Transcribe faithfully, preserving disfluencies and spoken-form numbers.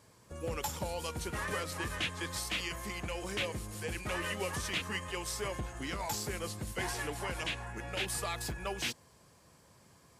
Wanna call up to the president just to see if he know help. Let him know you up shit creek yourself. We all sinners facing the winter with no socks and no sh